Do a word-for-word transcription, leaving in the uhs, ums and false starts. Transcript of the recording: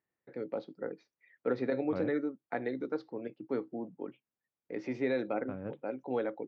que me pase otra vez. Pero sí tengo A muchas ver, anécdo- anécdotas con un equipo de fútbol. Ese sí era el a barrio como ver. tal, como de la